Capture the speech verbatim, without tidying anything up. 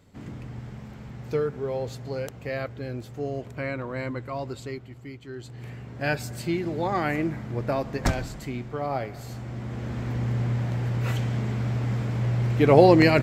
Third row split, captains, full panoramic, all the safety features. S T line without the S T price. Get a hold of me on